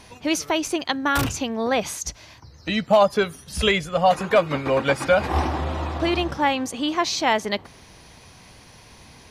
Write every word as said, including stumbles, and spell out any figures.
who is facing a mounting list. Are you part of Sleaze at the Heart of Government, Lord Lister? Including claims he has shares in a